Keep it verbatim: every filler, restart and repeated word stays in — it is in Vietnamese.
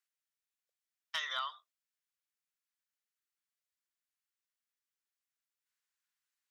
Hay vậy không?